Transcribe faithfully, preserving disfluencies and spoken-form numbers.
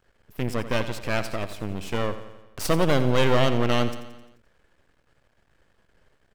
things like that, just cast-offs from the show. Some of them later on went on